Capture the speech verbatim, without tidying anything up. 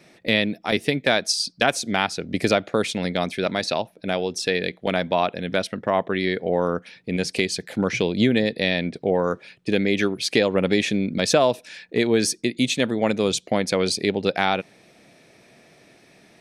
And I think that's that's massive because I've personally gone through that myself. And I would say, like, when I bought an investment property, or in this case, a commercial unit, and or did a major scale renovation myself, it was it, each and every one of those points I was able to add